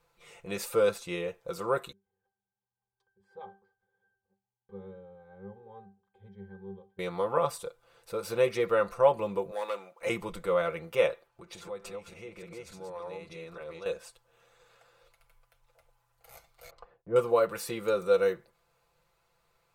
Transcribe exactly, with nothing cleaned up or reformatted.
in his first year as a rookie. It sucks, but I don't want K J Hamler to be on my roster. So it's an A J Brown problem, but one I'm able to go out and get, which is why T.J. Higgins is more on the A J Brown list. The other wide receiver that I